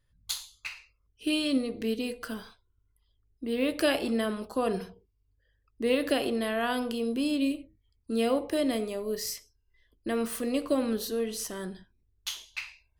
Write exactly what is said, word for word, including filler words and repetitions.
Hii ni birika. Birika ina mkono. Birika ina rangi mbili, nyeupe na nyeusi, na mfuniko mzuri sana.